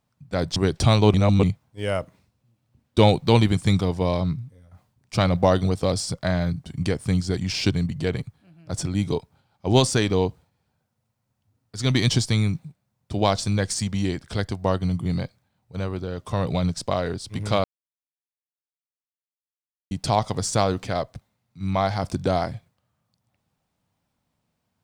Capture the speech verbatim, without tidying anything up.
that with ton loading up money. Yeah. Don't don't even think of um yeah. trying to bargain with us and get things that you shouldn't be getting. Mm-hmm. That's illegal. I will say though, it's gonna be interesting to watch the next C B A, the collective bargaining agreement, whenever the current one expires, because mm-hmm. the talk of a salary cap might have to die.